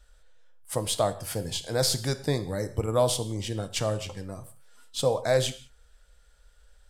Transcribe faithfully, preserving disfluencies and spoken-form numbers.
from start to finish. And that's a good thing, right? But it also means you're not charging enough. So as you